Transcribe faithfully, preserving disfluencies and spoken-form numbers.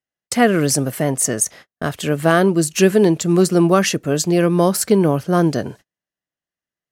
terrorism offences after a van was driven into Muslim worshippers near a mosque in North London.